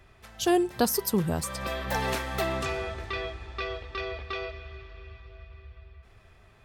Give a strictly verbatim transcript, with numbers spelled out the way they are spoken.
Schön, dass du zuhörst.